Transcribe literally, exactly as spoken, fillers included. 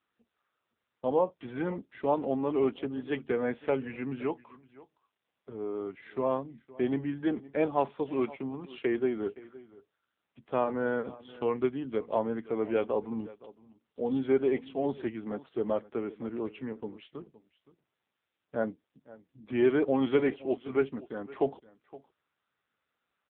Ama bizim şu an onları ölçebilecek deneysel gücümüz yok. Ee, şu an benim bildiğim en hassas ölçümümüz şeydeydi. Bir tane CERN'de değil de Amerika'da bir yerde adını on üzeri eksi on sekiz metre mertebesinde bir ölçüm yapılmıştı. Yani diğeri on üzeri eksi otuz beş metre, yani çok